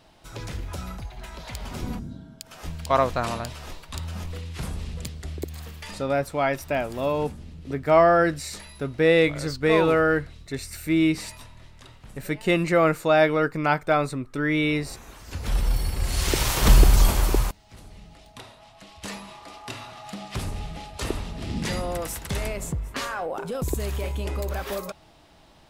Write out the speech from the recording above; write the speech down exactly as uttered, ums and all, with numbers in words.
कराउँछ मलाई. So that's why it's that low. The guards, the bigs of Baylor just feast. If Akinjo and Flagler can knock down some threes.